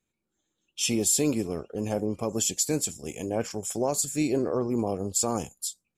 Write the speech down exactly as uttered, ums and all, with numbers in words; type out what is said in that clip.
She is singular in having published extensively in natural philosophy and early modern science.